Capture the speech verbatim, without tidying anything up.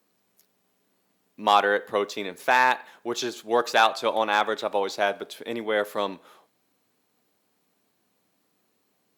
moderate protein and fat, which is works out to, on average, I've always had bet- anywhere from